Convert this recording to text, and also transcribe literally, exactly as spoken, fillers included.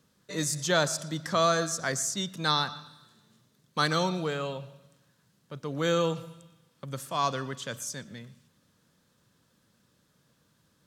is just because I seek not mine own will, but the will of the Father which hath sent me.